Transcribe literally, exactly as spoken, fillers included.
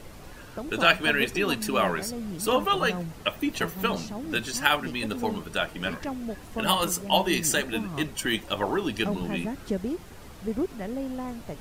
The documentary is nearly two hours, so it felt like a feature film that just happened to be in the form of a documentary, and has all the excitement and intrigue of a really good movie.